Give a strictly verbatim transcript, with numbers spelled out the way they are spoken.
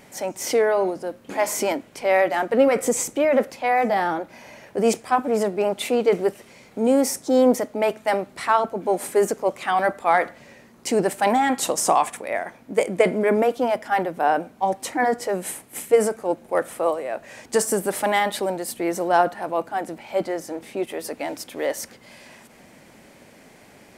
Saint Cyril was a prescient teardown. But anyway, it's a spirit of teardown, where these properties are being treated with new schemes that make them palpable physical counterpart to the financial software, that, that we're making a kind of a alternative physical portfolio, just as the financial industry is allowed to have all kinds of hedges and futures against risk.